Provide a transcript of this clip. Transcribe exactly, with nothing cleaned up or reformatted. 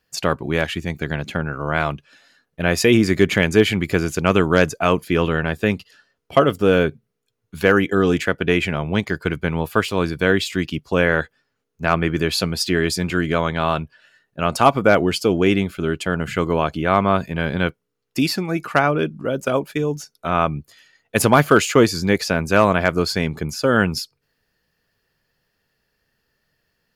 start, but we actually think they're going to turn it around. And I say he's a good transition because it's another Reds outfielder. And I think part of the very early trepidation on Winker could have been, well, first of all, he's a very streaky player. Now maybe there's some mysterious injury going on. And on top of that, we're still waiting for the return of Shogo Akiyama in a in a decently crowded Reds outfield. Um, and so my first choice is Nick Senzel, and I have those same concerns.